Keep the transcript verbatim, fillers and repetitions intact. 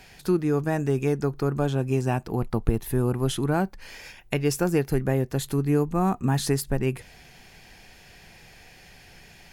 Stúdió vendégét, dr. Bazsa Gézát, ortopéd főorvos urat. Egyrészt azért, hogy bejött a stúdióba, másrészt pedig